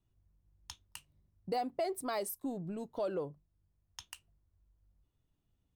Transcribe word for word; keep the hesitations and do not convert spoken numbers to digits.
Dem paint my skool blue colour.